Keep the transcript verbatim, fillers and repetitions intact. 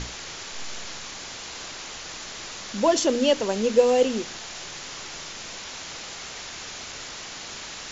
Больше мне этого не говори.